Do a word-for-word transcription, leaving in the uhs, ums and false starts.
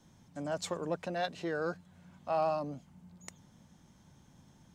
and that's what we're looking at here. Um,